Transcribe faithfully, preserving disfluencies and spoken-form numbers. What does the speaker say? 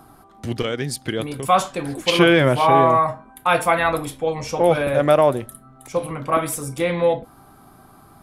Вода е да спрятал. Ми това ще го хвърля. Ще има, ще има. Ай, това няма да го използвам, защото О, е... емероди. Защото ме прави с гейм мод.